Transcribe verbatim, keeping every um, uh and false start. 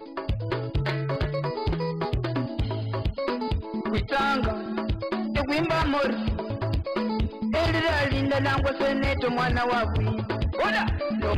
Kusanga Ekwimba mori Elira linda lango seneto mwana wabwi Ola